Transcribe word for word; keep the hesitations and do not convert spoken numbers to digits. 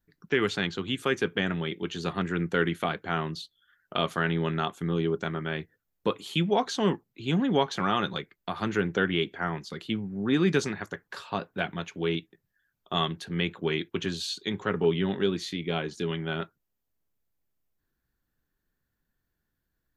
they were saying, so he fights at bantamweight, which is one hundred thirty-five pounds uh, for anyone not familiar with M M A. But he walks on, he only walks around at like one hundred thirty-eight pounds. Like he really doesn't have to cut that much weight um, to make weight, which is incredible. You don't really see guys doing that.